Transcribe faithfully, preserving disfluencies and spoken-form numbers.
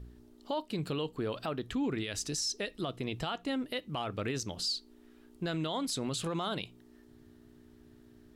Hoc in colloquio audituri estis et latinitatem et barbarismos. Nem non sumus Romani.